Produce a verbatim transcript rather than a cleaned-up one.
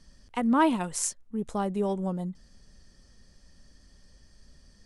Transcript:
"At my house," replied the old woman.